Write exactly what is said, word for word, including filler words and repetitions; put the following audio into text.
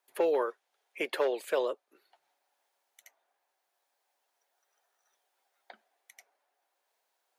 Four, he told Philip.